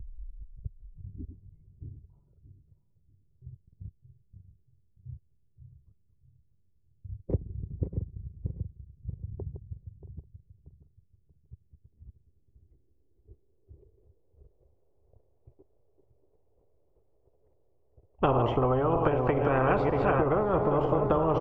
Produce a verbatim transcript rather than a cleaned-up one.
Vamos, lo veo perfecto además. Yo creo que nos podemos contar unos